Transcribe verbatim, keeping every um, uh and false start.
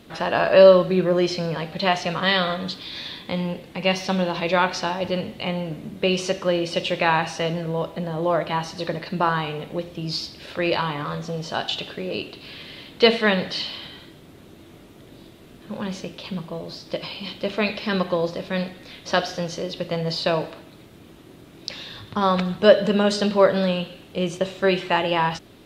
It'll be releasing like potassium ions, and I guess some of the hydroxide, and, and basically citric acid and, and the lauric acids are going to combine with these free ions and such to create different, I don't want to say chemicals, different chemicals, different substances within the soap. Um, but the most importantly is the free fatty acid.